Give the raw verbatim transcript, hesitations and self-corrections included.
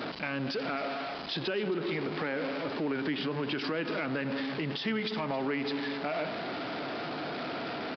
And uh, today we're looking at the prayer of Paul in Ephesians one we just read, and then in two weeks' time I'll read uh,